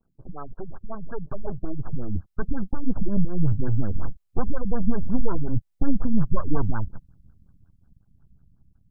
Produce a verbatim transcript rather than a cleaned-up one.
Now, it's not good by Bankley, because Bankley means business. What kind of business you live in? Bankley's got your back.